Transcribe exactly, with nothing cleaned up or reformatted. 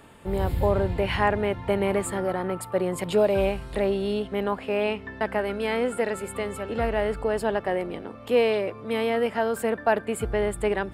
Por dejarme tener esa gran experiencia. Lloré, reí, me enojé. La academia es de resistencia y le agradezco eso a la academia, ¿no? Que me haya dejado ser partícipe de este gran